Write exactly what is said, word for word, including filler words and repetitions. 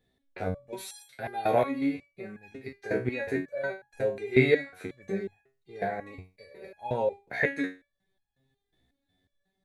طب بص، أنا رأيي إن التربية تبقى توجيهية في البداية. يعني اه حتة